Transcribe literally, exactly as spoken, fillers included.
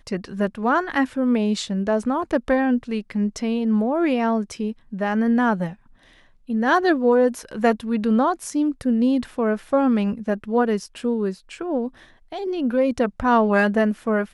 that one affirmation does not apparently contain more reality than another. In other words, that we do not seem to need for affirming that what is true is true any greater power than for